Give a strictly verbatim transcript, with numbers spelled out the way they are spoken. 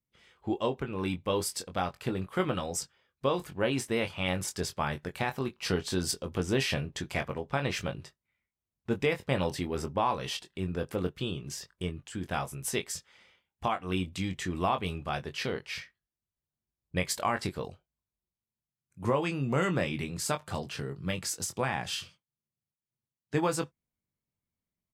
who openly boast about killing criminals, both raise their hands despite the Catholic Church's opposition to capital punishment. The death penalty was abolished in the Philippines in two thousand six, partly due to lobbying by the Church. Next article. Growing mermaiding subculture makes a splash. There was a